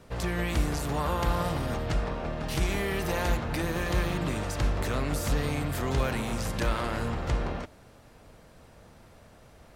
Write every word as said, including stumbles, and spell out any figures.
Victory is won. Hear that good news. Come sing for what he's done.